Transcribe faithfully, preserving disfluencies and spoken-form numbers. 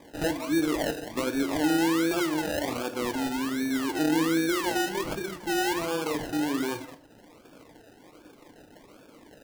بالأكبر أن الله بريء من المشركين ورسوله